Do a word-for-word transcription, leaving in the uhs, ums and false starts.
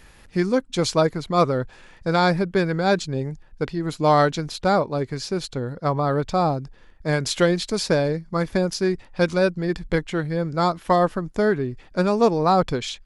He looked just like his mother, and I had been imagining that he was large and stout like his sister, Elmira Todd, and, strange to say, my fancy had led me to picture him not far from thirty, and a little loutish.